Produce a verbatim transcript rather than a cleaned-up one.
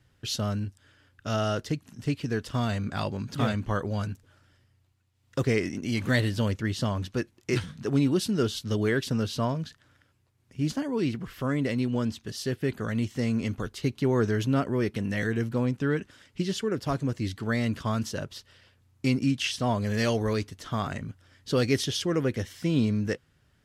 son, uh, take take their time album, Time yeah. Part One. Okay, yeah, granted it's only three songs, but it, when you listen to those the lyrics in those songs, he's not really referring to anyone specific or anything in particular. There's not really like a narrative going through it. He's just sort of talking about these grand concepts in each song, and they all relate to time. So like it's just sort of like a theme that